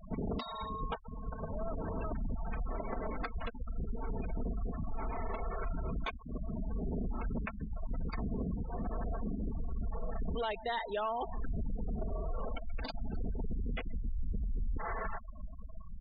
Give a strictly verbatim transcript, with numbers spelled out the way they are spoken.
Like that, y'all.